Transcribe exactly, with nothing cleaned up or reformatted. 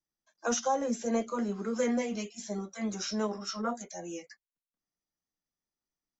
Auskalo izeneko liburu-denda ireki zenuten Josune Urrosolok eta biek.